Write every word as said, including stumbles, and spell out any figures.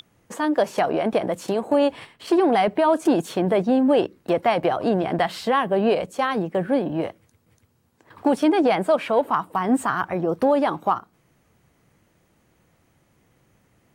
三个小圆点的秦徽是用来标记秦的音位，也代表一年的十二个月加一个闰月。古琴的演奏手法繁杂而又多样化。